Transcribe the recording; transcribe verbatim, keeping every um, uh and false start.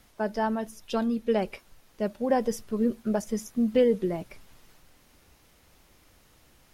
war damals Johnny Black, der Bruder des berühmten Bassisten Bill Black.